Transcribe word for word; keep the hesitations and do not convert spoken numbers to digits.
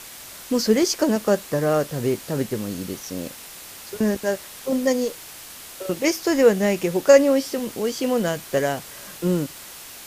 もうそれしかなかったら食べ、食べてもいい別に。そんな、そんなに、うんベストではないけど、他に美味しいも、美味しいものあったら、うん、